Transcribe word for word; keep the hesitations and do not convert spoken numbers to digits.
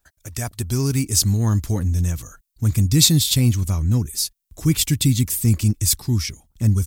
Adaptability is more important than ever. When conditions change without notice, quick strategic thinking is crucial. And with